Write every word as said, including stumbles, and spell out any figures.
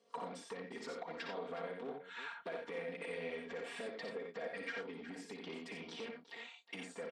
constant is a control variable, but then uh, the factor that they're actually investigating here is the